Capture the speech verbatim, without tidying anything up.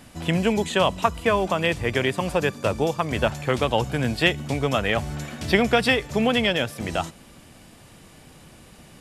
김종국 씨와 파키아오 간의 대결이 성사됐다고 합니다. 결과가 어땠는지 궁금하네요. 지금까지 굿모닝 연예였습니다.